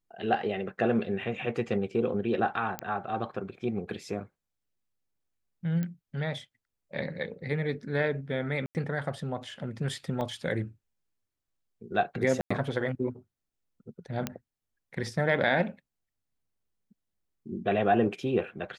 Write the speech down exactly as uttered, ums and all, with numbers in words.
لا يعني بتكلم ان ح- حته ان تيري اونري لا قعد قعد قعد اكتر بكتير من كريستيانو. مم. ماشي. آه، هنري لعب مئتين وثمانية وخمسين ماتش او مئتين وستين ماتش تقريبا، لا جاب كريستيانو. خمسة وسبعين جول. تمام. كريستيانو لعب اقل. ده لعب اقل بكتير، ده